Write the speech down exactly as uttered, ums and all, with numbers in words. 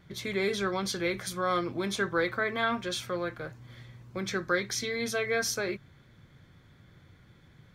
two days or once a day because we're on winter break right now, just for like a winter break series, I guess. That